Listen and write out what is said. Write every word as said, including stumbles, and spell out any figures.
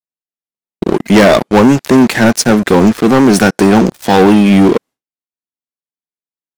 Yeah, one thing cats have going for them is that they don't follow you